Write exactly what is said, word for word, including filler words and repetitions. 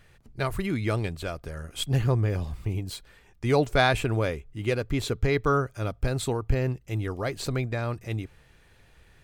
Now, for you youngins out there, snail mail means the old-fashioned way. You get a piece of paper and a pencil or pen, and you write something down, and you